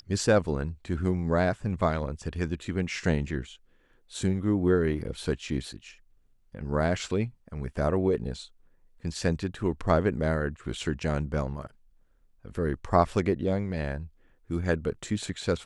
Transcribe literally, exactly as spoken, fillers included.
Miss Evelyn, to whom wrath and violence had hitherto been strangers, soon grew weary of such usage, and rashly, and without a witness, consented to a private marriage with Sir John Belmont, a very profligate young man, who had but too successful